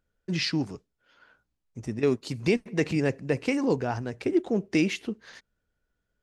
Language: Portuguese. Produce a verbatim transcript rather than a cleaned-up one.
de chuva, entendeu? Que dentro daquele, na- daquele lugar, naquele contexto,